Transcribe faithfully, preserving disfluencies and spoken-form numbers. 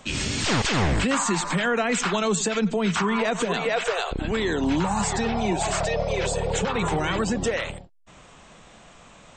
This is Paradise one oh seven point three F M. We're lost in music. twenty-four hours a day.